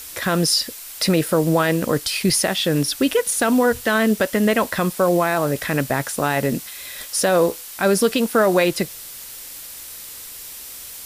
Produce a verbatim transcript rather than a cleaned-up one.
comes to me for one or two sessions, we get some work done, but then they don't come for a while and they kind of backslide. And so I was looking for a way to